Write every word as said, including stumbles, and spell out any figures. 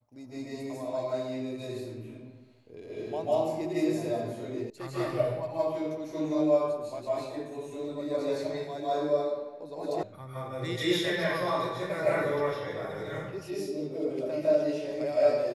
Lideyi tamamen yerine değiştirmişim. Mantıklı değilse yani şöyle çeker, atıyorum çocuğu var, başka bir pozisyonda bir yaşama ihtimali var. O zaman değişkenler şu anda için kadar uğraşmayın. Kesinlikle öyle. Bir tane değişkenlik hayal